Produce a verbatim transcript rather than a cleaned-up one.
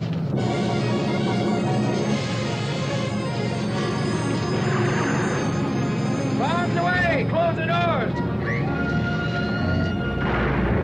Bombs away! Close the doors!